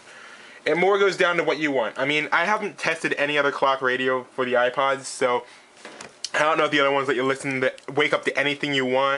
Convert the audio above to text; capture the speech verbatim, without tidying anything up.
It more goes down to what you want. I mean, I haven't tested any other clock radio for the iPods, so I don't know if the other ones let you listen to Wake Up to anything you want.